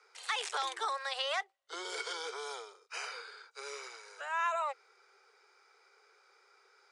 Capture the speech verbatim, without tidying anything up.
Hey, phone cone in the head. I don't...